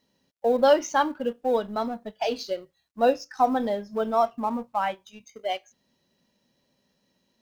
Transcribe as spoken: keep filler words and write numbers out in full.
Although some could afford mummification, most commoners were not mummified due to their expense.